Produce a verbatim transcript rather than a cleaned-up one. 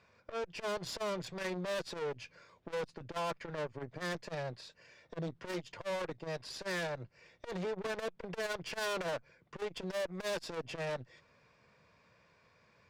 Uh, John Song's main message was the doctrine of repentance, and he preached hard against sin. And he went up and down China preaching that message, and